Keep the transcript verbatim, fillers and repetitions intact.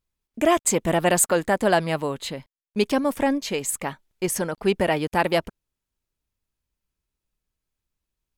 Grazie per aver ascoltato la mia voce. Mi chiamo Francesca e sono qui per aiutarvi a